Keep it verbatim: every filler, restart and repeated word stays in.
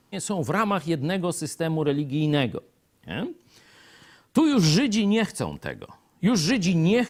są w ramach jednego systemu religijnego. Nie? Tu już Żydzi nie chcą tego. Już Żydzi nie